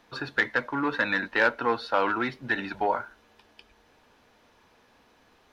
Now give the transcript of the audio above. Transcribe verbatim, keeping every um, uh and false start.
dos espectáculos en el Teatro São Luís de Lisboa.